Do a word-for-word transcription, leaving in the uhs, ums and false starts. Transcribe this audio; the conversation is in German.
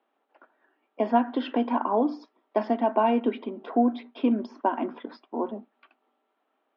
Er sagte später aus, dass er dabei durch den Tod Kims beeinflusst wurde.